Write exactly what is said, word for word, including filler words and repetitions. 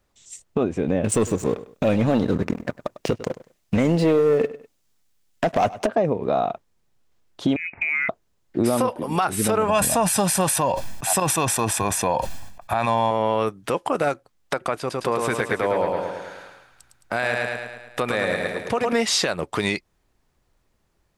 そうですよね。そうそうそう。だから日本にいた時に、やっぱちょっと、年中、やっぱあったかい方が、気上向く。そう、まあ、それは、そうそうそうそう。そうそうそうそうそう。あのー、どこだったかちょっと忘れたけど、えーっとね、ポリネシアの国